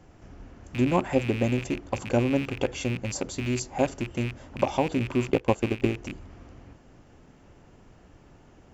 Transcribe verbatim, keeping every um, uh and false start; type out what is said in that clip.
do not have the benefit of government protection and subsidies have to think about how to improve their profitability